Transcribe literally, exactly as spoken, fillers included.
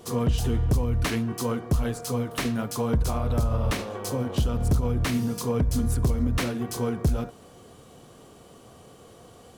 Goldstück, Goldring, Goldpreis, Goldfinger, Goldader, Goldschatz, Goldmine, Goldmünze, Goldmedaille, Goldblatt.